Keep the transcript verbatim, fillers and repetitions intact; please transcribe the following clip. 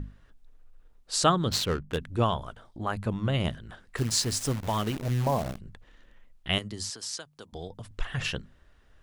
Some assert that God, like a man, consists of body and mind, and is susceptible of passion.